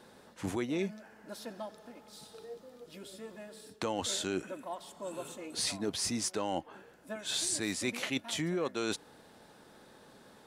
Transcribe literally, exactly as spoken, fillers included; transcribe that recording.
Vous voyez, dans ce synopsis, dans ces écritures de